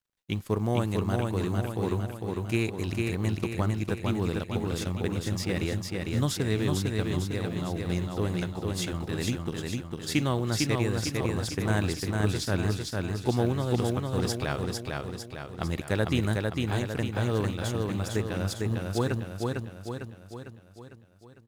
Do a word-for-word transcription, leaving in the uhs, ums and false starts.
informó en el marco de un foro que el incremento cuantitativo de la población penitenciaria no se debe únicamente a un aumento en la comisión de delitos, sino a una serie de reformas penales y procesales como uno de los factores claves. América Latina ha enfrentado en las últimas décadas un fuerte